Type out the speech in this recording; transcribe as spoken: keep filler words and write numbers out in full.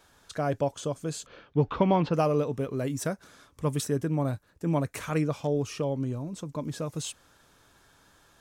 Sky box office. We'll come on to that a little bit later, but obviously I didn't want to didn't want to carry the whole show on my own, so I've got myself a